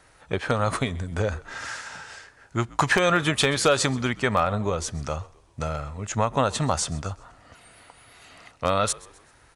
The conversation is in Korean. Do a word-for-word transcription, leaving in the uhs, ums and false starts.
표현하고 있는데 그, 그 표현을 좀 재밌어 하시는 분들이 꽤 많은 것 같습니다. 네, 오늘 주말권 아침 맞습니다. 아,